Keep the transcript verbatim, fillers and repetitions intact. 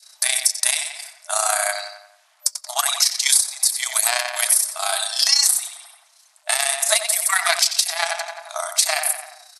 Dave, Dave um, I want to introduce an interview we had with uh, Lizzie. And thank you very much, Chad, or Chad,